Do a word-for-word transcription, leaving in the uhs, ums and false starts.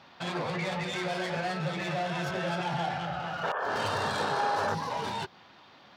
हो गया दिल्ली वाला ट्रेन जल्दी जिसको जाना है।